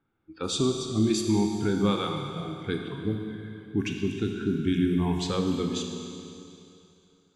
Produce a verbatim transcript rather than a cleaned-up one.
Tasovac, a mi smo pre dva dana, dan pre toga, u četvrtak bili u Novom Sadu da bismo